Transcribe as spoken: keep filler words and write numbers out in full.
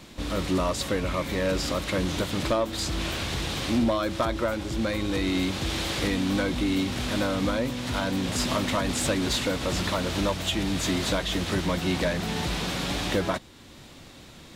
Over the last three and a half years I've trained in different clubs. My background is mainly in no-gi and M M A, and I'm trying to take the strip as a kind of an opportunity to actually improve my gi game. Go back